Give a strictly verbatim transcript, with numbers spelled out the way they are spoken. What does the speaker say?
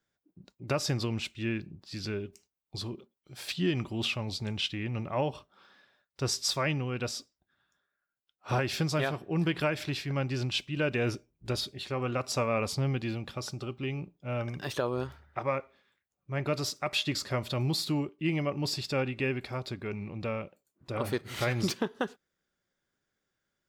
dass in so einem Spiel diese so vielen Großchancen entstehen und auch das zwei null, das ah, ich finde es einfach ja. unbegreiflich, wie man diesen Spieler, der das, ich glaube Latza war das, ne, mit diesem krassen Dribbling. Ähm, ich glaube. Aber mein Gott, das Abstiegskampf, da musst du, irgendjemand muss sich da die gelbe Karte gönnen und da, da rein.